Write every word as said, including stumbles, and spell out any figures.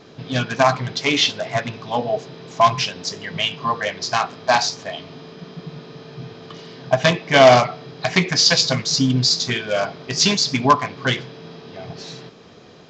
you know, the documentation that having global functions in your main program is not the best thing. I think uh, I think the system seems to uh, it seems to be working pretty, you know,